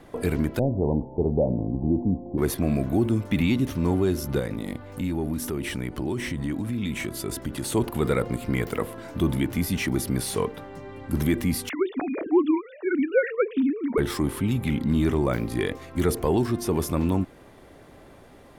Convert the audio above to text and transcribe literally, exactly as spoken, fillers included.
Эрмитаж в Амстердаме к две тысячи восьмому году переедет в новое здание, и его выставочные площади увеличатся с пятисот квадратных метров до две тысячи восьмисот. К две тысячи восьмому году Эрмитаж покинет большой флигель «Не Ирландия» и расположится в основном